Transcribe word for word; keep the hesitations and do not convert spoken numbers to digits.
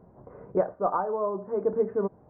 Yeah, so I will take a picture.